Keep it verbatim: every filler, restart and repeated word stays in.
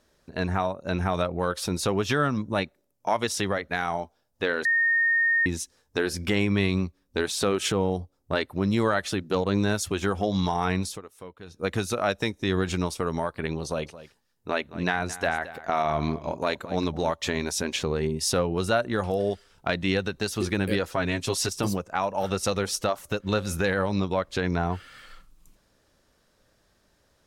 and how and how that works. And so was your, like, obviously right now there's there's gaming, there's social. Like, when you were actually building this, was your whole mind sort of focused? Like, because I think the original sort of marketing was like like like, like NASDAQ, um, like, like on the blockchain essentially. So was that your whole idea, that this was going to be a financial system without all this other stuff that lives there on the blockchain now?